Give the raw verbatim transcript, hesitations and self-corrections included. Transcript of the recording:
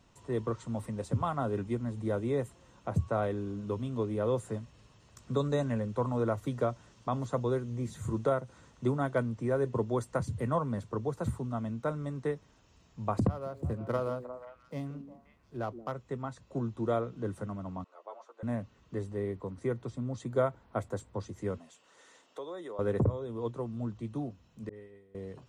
este próximo fin de semana, del viernes día diez hasta el domingo día doce, donde en el entorno de la FICA vamos a poder disfrutar de una cantidad de propuestas enormes, propuestas fundamentalmente basadas, centradas en la parte más cultural del fenómeno manga. Vamos a tener desde conciertos y música hasta exposiciones. Todo ello aderezado de otra multitud de